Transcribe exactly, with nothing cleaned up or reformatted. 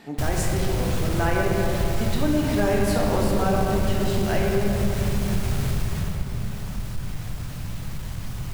von Geistlichen und von Laien, die Toniklein zur Ausmalung der Kirchen eignen.